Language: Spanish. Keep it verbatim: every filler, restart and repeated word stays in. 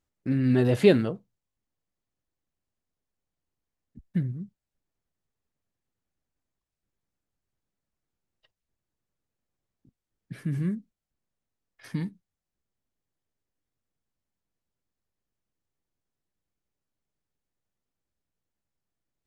Me defiendo. Ujú. Ujú. Ujú.